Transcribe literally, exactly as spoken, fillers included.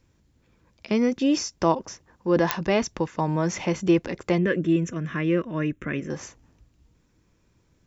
energy stocks were the best performers as they extended gains on higher oil prices